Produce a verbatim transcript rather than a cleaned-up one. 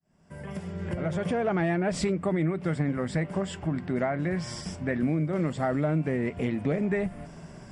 A las ocho de la mañana, cinco minutos en los ecos culturales del mundo nos hablan de El Duende